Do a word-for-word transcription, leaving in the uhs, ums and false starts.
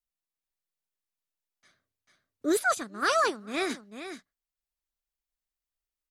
嘘じゃないわよね。